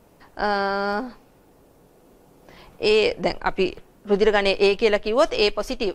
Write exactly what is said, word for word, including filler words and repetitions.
ඒ දැන් අපි රුධිර ගණයේ A කියලා කිව්වොත් A positive